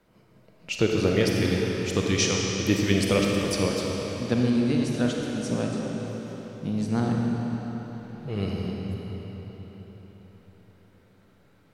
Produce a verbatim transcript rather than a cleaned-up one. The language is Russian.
Что это за место или что-то еще? Где тебе не страшно танцевать? Да мне нигде не страшно танцевать. Я не знаю. Mm-hmm.